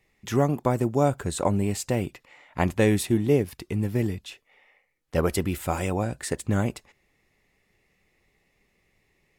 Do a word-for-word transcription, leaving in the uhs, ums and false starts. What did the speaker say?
drunk by the workers on the estate and those who lived in the village. There were to be fireworks at night,